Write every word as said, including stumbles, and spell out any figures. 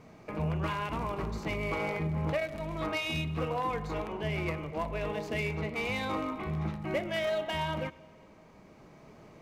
Going right on in sin. They're gonna meet the Lord someday, and what will they say to him? Then they'll bow their